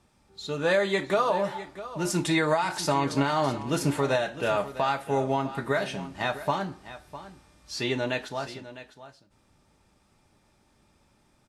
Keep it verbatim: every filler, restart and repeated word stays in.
So there you go. Listen to your rock songs now and listen for that uh, five four one progression. Have fun. See you in the next lesson.